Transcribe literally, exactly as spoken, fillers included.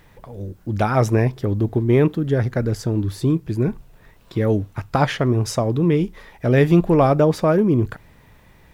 o, o D A S, né, que é o documento de arrecadação do Simples, né, que é o, a taxa mensal do M E I, ela é vinculada ao salário mínimo.